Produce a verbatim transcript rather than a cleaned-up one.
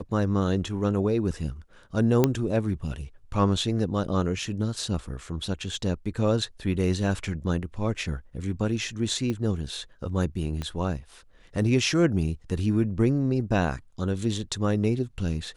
my mind to run away with him, unknown to everybody, promising that my honor should not suffer from such a step because, three days after my departure, everybody should receive notice of my being his wife. And he assured me that he would bring me back on a visit to my native place